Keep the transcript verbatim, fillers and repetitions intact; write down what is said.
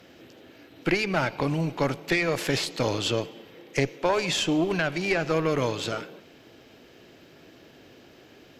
prima con un corteo festoso e poi su una via dolorosa.